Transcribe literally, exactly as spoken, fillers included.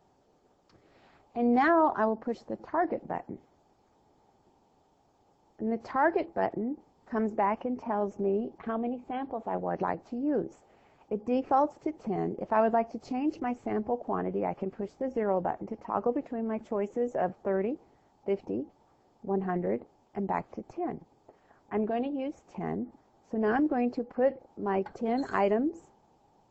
And now I will push the target button. And the target button comes back and tells me how many samples I would like to use. It defaults to ten. If I would like to change my sample quantity, I can push the zero button to toggle between my choices of thirty, fifty, one hundred, and back to ten. I'm going to use ten. So now I'm going to put my ten items